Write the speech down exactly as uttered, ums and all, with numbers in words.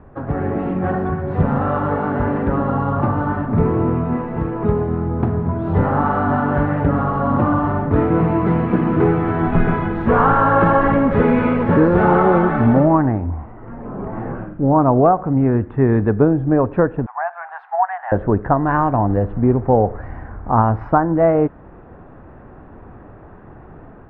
I want to welcome you to the Boones Mill Church of the Brethren this morning as we come out on this beautiful uh, Sunday.